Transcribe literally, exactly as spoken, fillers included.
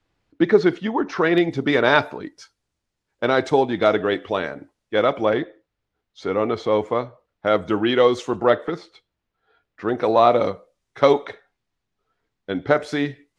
Because if you were training to be an athlete and I told you got a great plan, get up late, sit on the sofa, have Doritos for breakfast, drink a lot of Coke and Pepsi,